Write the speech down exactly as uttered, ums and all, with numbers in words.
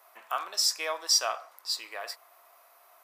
I'm going to scale this up so you guys